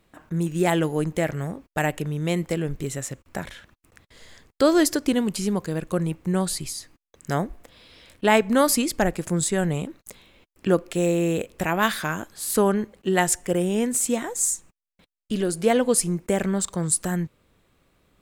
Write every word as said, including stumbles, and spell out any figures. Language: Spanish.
mi diálogo interno para que mi mente lo empiece a aceptar. Todo esto tiene muchísimo que ver con hipnosis, ¿no? La hipnosis, para que funcione, lo que trabaja son las creencias y los diálogos internos constantes.